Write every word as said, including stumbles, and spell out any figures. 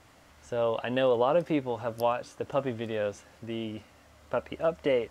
So I know a lot of people have watched the puppy videos, the puppy update,